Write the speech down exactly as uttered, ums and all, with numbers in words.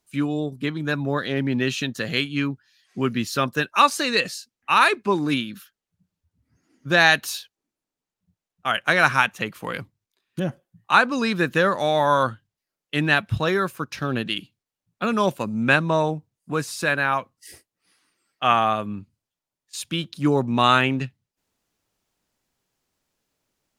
fuel, giving them more ammunition to hate you would be something. I'll say this. I believe that, all right, I got a hot take for you. Yeah. I believe that there are, in that player fraternity, I don't know if a memo was sent out, um, speak your mind.